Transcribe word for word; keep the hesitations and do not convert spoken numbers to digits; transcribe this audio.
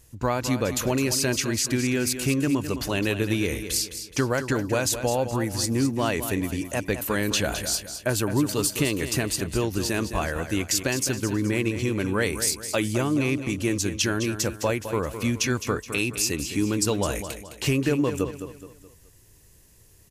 Brought to you by twentieth Century Studios' Kingdom of the Planet of the Apes. Director Wes Ball breathes new life into the epic franchise. As a ruthless king attempts to build his empire at the expense of the remaining human race, a young ape begins a journey to fight for a future for apes and humans alike. Kingdom of the...